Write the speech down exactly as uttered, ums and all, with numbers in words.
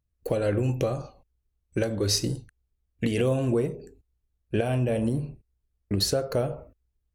Kuala Lumpur, Lagos, Lilongwe, London, Lusaka,